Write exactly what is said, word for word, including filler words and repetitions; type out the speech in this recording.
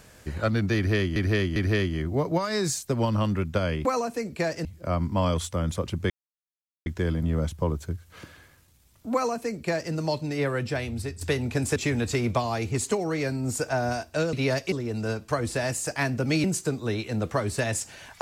And indeed hear you, hear you, hear you. Why is the one hundred day well, I think, uh, in um, milestone such a big, big deal in U S politics? Well, I think uh, in the modern era, James, it's been considered by historians uh, earlier in the process and the me instantly in the process.